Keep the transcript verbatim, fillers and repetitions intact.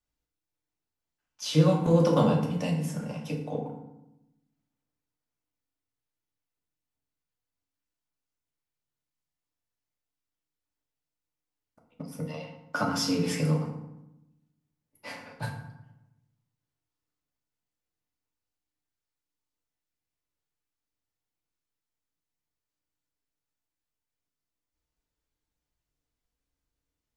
中国語とかもやってみたいんですよね、結構。ですね。悲しいですけど。